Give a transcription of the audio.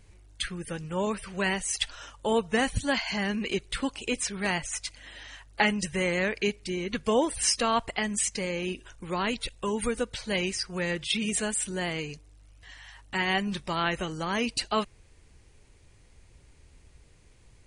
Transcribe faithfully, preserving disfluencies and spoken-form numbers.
To the northwest, o'er Bethlehem it took its rest, and there it did both stop and stay, right over the place where Jesus lay. And by the light of